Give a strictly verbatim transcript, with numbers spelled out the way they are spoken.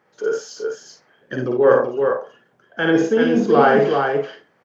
this, this in the world, world. And it seems like, like